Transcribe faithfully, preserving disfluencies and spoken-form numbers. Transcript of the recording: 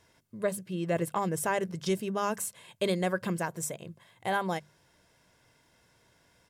recipe that is on the side of the Jiffy box, and it never comes out the same. And I'm like,